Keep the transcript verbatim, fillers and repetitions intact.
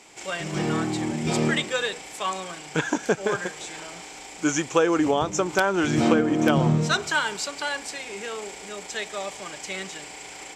play and when not to. He's pretty good at following orders, you know. Does he play what he wants sometimes, or does he play what you tell him? Sometimes. Sometimes he, he'll he'll take off on a tangent.